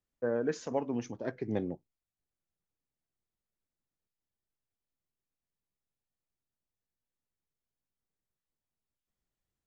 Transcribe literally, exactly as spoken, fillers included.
آه، لسه برضو مش متأكد منه.